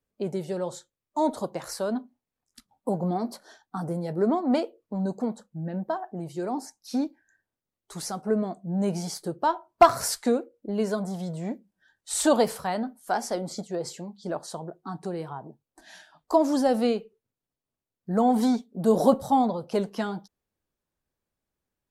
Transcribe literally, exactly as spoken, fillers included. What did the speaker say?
et des violences entre personnes augmentent indéniablement, mais on ne compte même pas les violences qui, tout simplement, n'existent pas parce que les individus se réfrènent face à une situation qui leur semble intolérable. Quand vous avez l'envie de reprendre quelqu'un